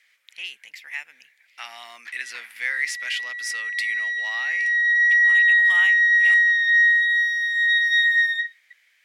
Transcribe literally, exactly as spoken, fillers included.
Hey, thanks for having me. Um, it is a very special episode. Do you know why? Do I know why? No.